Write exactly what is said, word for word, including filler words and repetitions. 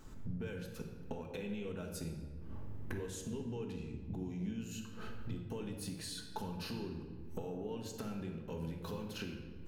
birth or any other thing. Plus, nobody go use the politics, control, or world standing of the country